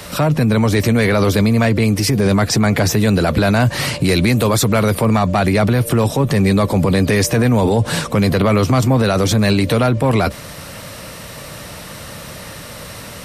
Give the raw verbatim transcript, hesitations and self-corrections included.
Jar tendremos diecinueve grados de mínima y veintisiete de máxima en Castellón de la Plana, y el viento va a soplar de forma variable, flojo, tendiendo a componente este de nuevo, con intervalos más moderados en el litoral por la